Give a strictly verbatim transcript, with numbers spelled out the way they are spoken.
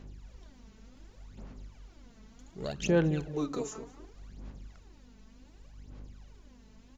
Начальник Быков.